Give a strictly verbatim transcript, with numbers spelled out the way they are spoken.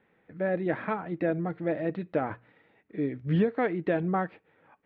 Hvad er det, jeg har i Danmark? Hvad er det, der øh, virker i Danmark?